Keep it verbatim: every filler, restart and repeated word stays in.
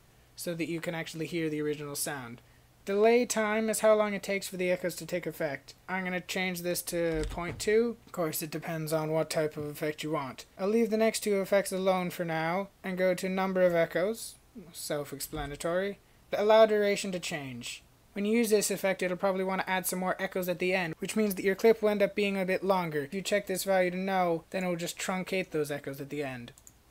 so that you can actually hear the original sound. Delay time is how long it takes for the echoes to take effect. I'm going to change this to zero point two. Of course, it depends on what type of effect you want. I'll leave the next two effects alone for now and go to number of echoes. Self-explanatory. Allow duration to change. When you use this effect, it'll probably want to add some more echoes at the end, which means that your clip will end up being a bit longer. If you check this value to no, then it will just truncate those echoes at the end.